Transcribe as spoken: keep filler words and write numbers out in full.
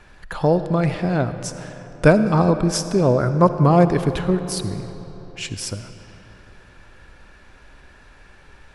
"Hold my hands, then I'll be still and not mind if it hurts me," she said.